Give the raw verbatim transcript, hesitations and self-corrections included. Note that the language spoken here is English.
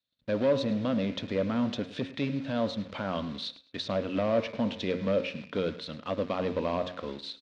There was in money to the amount of fifteen thousand pounds, beside a large quantity of merchant goods and other valuable articles.